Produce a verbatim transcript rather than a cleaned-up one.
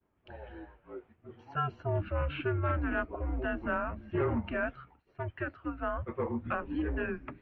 cinq cent vingt chemin de la Combe d'Azard, zéro quatre, cent quatre-vingts à Villeneuve